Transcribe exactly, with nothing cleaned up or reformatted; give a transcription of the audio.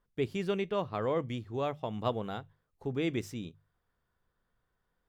পেশীজনিত হাড়ৰ বিষ হোৱাৰ সম্ভাৱনা খুবেই বেছি